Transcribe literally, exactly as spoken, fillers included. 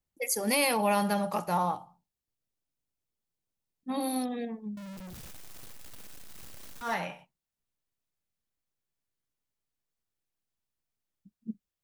ですよね、オランダの方。うーん。はい。